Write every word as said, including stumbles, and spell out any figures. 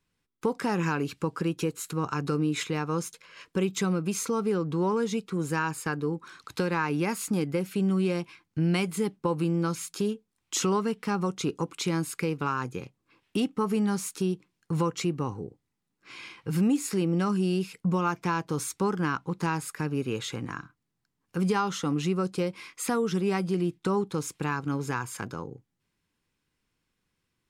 Pokarhal ich pokrytectvo a domýšľavosť, pričom vyslovil dôležitú zásadu, ktorá jasne definuje medze povinnosti človeka voči občianskej vláde i povinnosti voči Bohu. V mysli mnohých bola táto sporná otázka vyriešená. V ďalšom živote sa už riadili touto správnou zásadou.